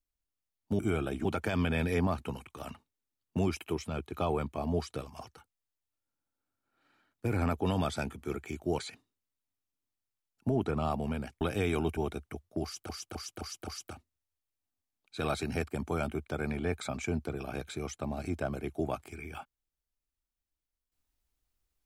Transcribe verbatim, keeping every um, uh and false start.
Yöllä Juuta kämmeneen ei mahtunutkaan. Muistutus näytti kauempaa mustelmalta. Perhana kun oma sänky pyrkii kuosi. Muuten aamumenettelylle ei ollut tuotettu kustostostostosta. Selasin hetken pojan tyttäreni Leksan synttärilahjaksi ostamaa Itämeri-kuvakirjaa.